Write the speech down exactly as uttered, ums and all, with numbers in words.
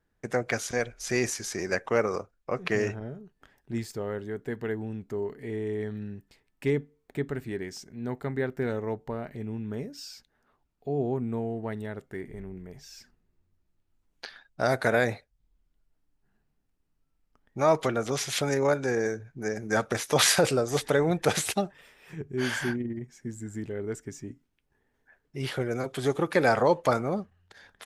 ¿Qué tengo que hacer? Sí, sí, sí, de acuerdo. Ok. Ajá. Listo, a ver, yo te pregunto, em, ¿qué, qué prefieres? ¿No cambiarte la ropa en un mes o no bañarte en un mes? Ah, caray. No, pues las dos son igual de, de, de apestosas las dos preguntas, ¿no? Eh, sí, sí, sí, sí, la verdad es que sí. Híjole, no, pues yo creo que la ropa, ¿no?